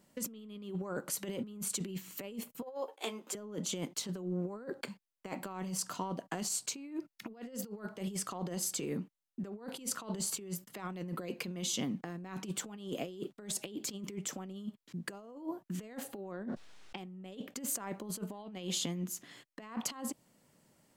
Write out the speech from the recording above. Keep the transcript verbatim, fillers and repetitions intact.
doesn't mean any works, but it means to be faithful and diligent to the work that God has called us to. What is the work that he's called us to? The work he's called us to is found in the Great Commission. Uh, Matthew twenty-eight, verse eighteen through twenty. Go, therefore, and make disciples of all nations, baptizing